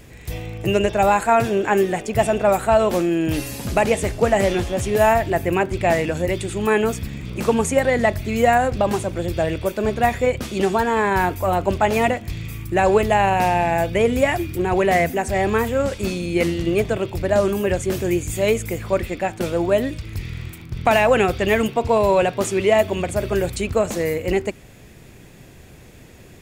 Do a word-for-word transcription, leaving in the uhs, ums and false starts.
en donde trabajan, las chicas han trabajado con varias escuelas de nuestra ciudad la temática de los derechos humanos, y como cierre de la actividad vamos a proyectar el cortometraje y nos van a acompañar la abuela Delia, una abuela de Plaza de Mayo, y el nieto recuperado número ciento dieciséis, que es Jorge Castro Reuel, para bueno, tener un poco la posibilidad de conversar con los chicos eh, en este